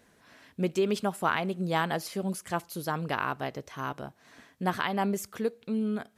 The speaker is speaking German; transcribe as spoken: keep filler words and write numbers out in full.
mit dem ich noch vor einigen Jahren als Führungskraft zusammengearbeitet habe. Nach einer missglückten